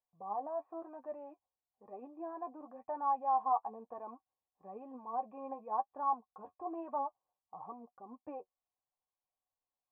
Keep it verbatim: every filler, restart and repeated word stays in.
बालासोर्नगरे रैल्यानदुर्घटनायाः अनन्तरं रैल्मार्गेण यात्रां कर्तुमेव अहं कम्पे।